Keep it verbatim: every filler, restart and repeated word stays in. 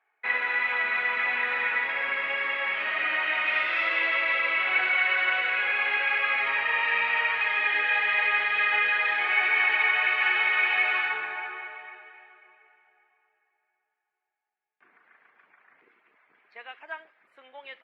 제가 가장 성공했던